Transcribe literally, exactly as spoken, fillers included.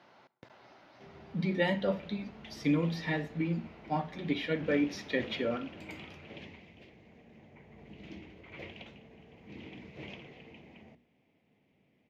The land of the synods has been partly destroyed by its churchyard.